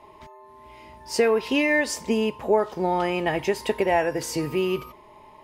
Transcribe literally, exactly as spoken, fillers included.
So here's the pork loin. I just took it out of the sous vide.